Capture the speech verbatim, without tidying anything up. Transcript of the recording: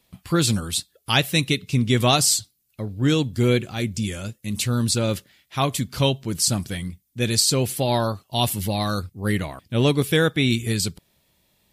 prisoners, I think it can give us a real good idea in terms of how to cope with something that is so far off of our radar. Now, logotherapy is a